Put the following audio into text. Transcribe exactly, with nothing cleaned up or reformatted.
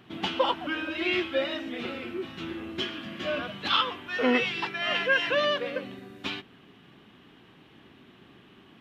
Don't believe in me. Don't believe in me.